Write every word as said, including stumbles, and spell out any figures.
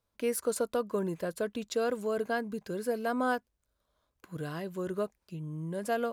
केस कसो तो गणिताचो टीचर वर्गांत भितर सरला मात, पुराय वर्ग किण्ण जालो.